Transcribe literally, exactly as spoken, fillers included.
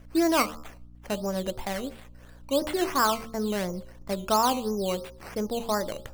"Fear not," said one of the parents. "Go to your house and learn that God rewards simple-hearted."